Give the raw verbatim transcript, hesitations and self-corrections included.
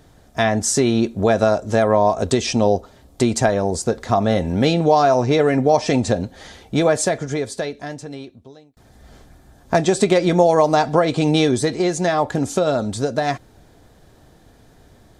and see whether there are additional details that come in. Meanwhile, here in Washington, U S Secretary of State Antony Blinken. And just to get you more on that breaking news, it is now confirmed that there